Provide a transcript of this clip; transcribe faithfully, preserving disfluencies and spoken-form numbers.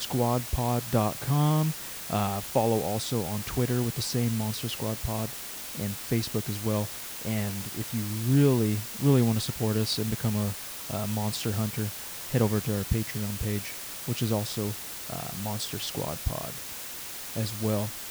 squad pod dot com. Uh, follow also on Twitter with the same Monster Squad Pod, and Facebook as well. And if you really, really want to support us and become a, a monster hunter, head over to our Patreon page, which is also uh, Monster Squad Pod as well.